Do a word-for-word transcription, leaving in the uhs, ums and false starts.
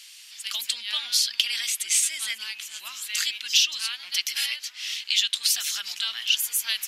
Quand on pense qu'elle est restée seize années au pouvoir, très peu de choses ont été faites. Et je trouve ça vraiment dommage.